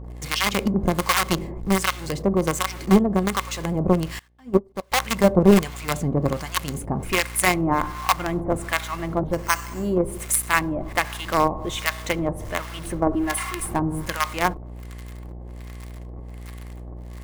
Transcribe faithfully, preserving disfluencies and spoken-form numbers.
zwierzęcia i uprawy konopi. Nie zrobił zaś tego za zarzut nielegalnego posiadania broni, a jest to obligatoryjne, mówiła sędzia Dorota Niewińska. Twierdzenia obrońcy oskarżonego, że fakt nie jest w stanie takiego doświadczenia spełnić z uwagi na swój stan zdrowia,